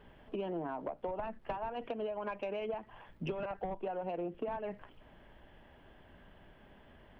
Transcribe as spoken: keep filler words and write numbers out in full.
tienen agua. Todas, cada vez que me llega una querella, yo la copio a los gerenciales.